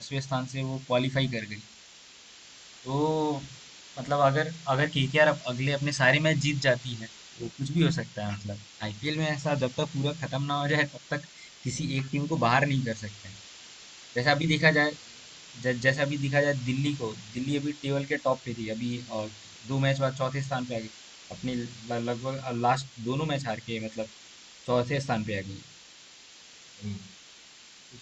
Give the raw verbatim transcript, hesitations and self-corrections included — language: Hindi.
दसवें स्थान से वो क्वालिफाई कर गई। तो मतलब अगर अगर केकेआर अब अगले अपने सारे मैच जीत जाती है तो कुछ भी हो सकता है। मतलब आईपीएल में ऐसा जब तक पूरा खत्म ना हो जाए तब तक किसी एक टीम को बाहर नहीं कर सकते हैं। जैसा अभी देखा जाए ज- जैसा अभी देखा जाए दिल्ली को, दिल्ली अभी टेबल के टॉप पे थी अभी, और दो मैच बाद चौथे स्थान पे आ गई। अपनी ल- लगभग लास्ट दोनों मैच हार के मतलब चौथे स्थान पे आ गई। हम्म।